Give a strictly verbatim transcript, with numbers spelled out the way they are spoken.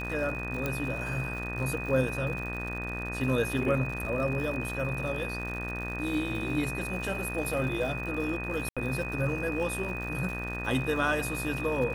quedar, no decir, ah, no se puede, ¿sabes? Sino decir, sí. bueno, ahora voy a buscar otra vez. Y, y es que es mucha responsabilidad, te lo digo por experiencia, tener un negocio, ahí te va, eso sí es lo,